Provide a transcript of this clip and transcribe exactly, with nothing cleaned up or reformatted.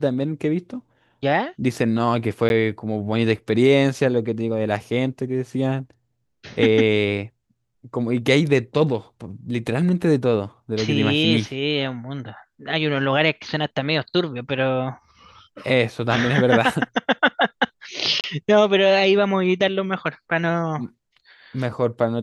también que he visto, ¿Ya? dicen no, que fue como bonita experiencia, lo que te digo de la gente que decían, eh, como, y que hay de todo, po- literalmente de todo, de lo que te Sí, imaginí. sí, es un mundo. Hay unos lugares que son hasta medio turbios, pero... Eso también es verdad. No, pero ahí vamos a evitarlo mejor, para no... M- Mejor para no